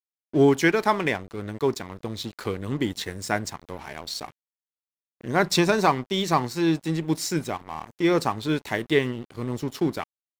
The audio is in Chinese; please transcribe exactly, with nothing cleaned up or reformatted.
我觉得他们两个能够讲的东西，可能比前三场都还要少。你看前三场，第一场是经济部次长嘛，第二场是台电核能处处长，